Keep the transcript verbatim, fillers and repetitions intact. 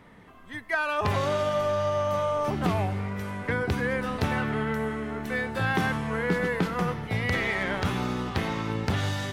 You gotta hold on, 'cause it'll never be that way again.